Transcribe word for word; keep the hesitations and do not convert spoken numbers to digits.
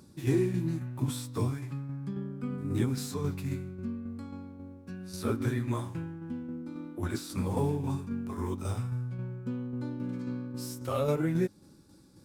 Ельник густой, невысокий, задремал у лесного пруда. Старый